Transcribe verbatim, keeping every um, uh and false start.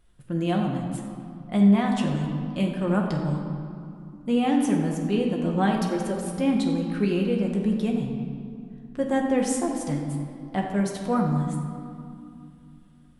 from the elements, and naturally incorruptible? The answer must be that the lights were substantially created at the beginning, but that their substance, at first formless,